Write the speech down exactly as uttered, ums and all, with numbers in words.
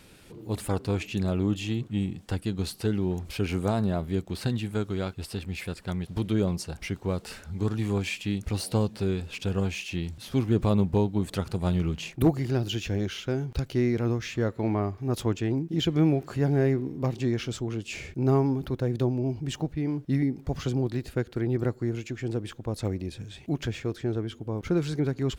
otwartości na ludzi i takiego stylu przeżywania wieku sędziwego, jak jesteśmy świadkami, budujące przykład gorliwości, prostoty, szczerości w służbie Panu Bogu i w traktowaniu ludzi. Długich lat życia jeszcze, takiej radości, jaką ma na co dzień i żeby mógł jak najbardziej jeszcze służyć nam tutaj w domu biskupim i poprzez modlitwę, której nie brakuje w życiu księdza biskupa całej diecezji. Uczę się od księdza biskupa przede wszystkim takiego